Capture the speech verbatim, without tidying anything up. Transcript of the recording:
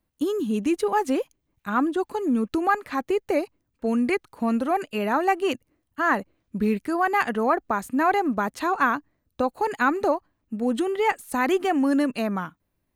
ᱤᱧ ᱦᱤᱸᱫᱤᱡᱚᱜᱼᱟ ᱡᱮ ᱟᱢ ᱡᱚᱠᱷᱚᱱ ᱧᱩᱛᱩᱢᱟᱱ ᱠᱷᱟᱹᱛᱤᱨᱛᱮ ᱯᱚᱱᱰᱤᱛ ᱠᱷᱚᱸᱫᱽᱨᱚᱱ ᱮᱲᱟᱣ ᱞᱟᱹᱜᱤᱫ ᱟᱨ ᱵᱷᱤᱲᱠᱟᱹᱣᱟᱱᱟᱜ ᱨᱚᱲ ᱯᱟᱥᱱᱟᱣ ᱨᱮᱢ ᱵᱟᱪᱷᱟᱣᱼᱟ ᱛᱚᱠᱷᱚᱱ ᱟᱢ ᱫᱚ ᱵᱩᱡᱩᱱ ᱨᱮᱭᱟᱜ ᱥᱟᱹᱨᱤᱜᱮ ᱢᱟᱹᱱᱮᱢ ᱮᱢᱟ ᱾